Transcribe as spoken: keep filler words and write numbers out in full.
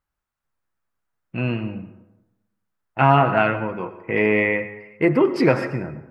うん。ああ、なるほど。へえ。え、どっちが好きなの？